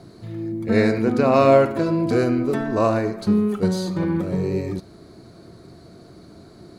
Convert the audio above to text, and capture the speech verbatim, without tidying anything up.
in the dark and in the light of this amaze.